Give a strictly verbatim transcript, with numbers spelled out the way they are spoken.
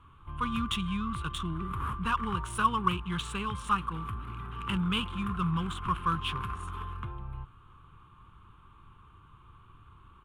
for you to use a tool that will accelerate your sales cycle and make you the most preferred choice.